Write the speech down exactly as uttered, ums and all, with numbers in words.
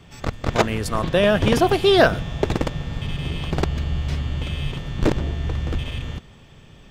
Bonnie is not there. He is over here!